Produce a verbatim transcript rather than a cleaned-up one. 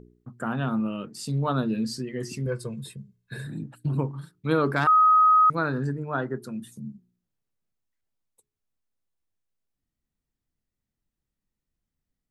感染了新冠的人是一个新的种群，不，没有感染新冠的人是另外一个种群。